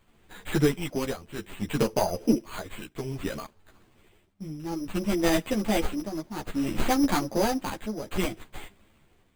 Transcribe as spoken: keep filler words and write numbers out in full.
是对一国两制体制的保护还是终结呢？嗯，那我们今天的正在行动的话题，香港国安法之我见。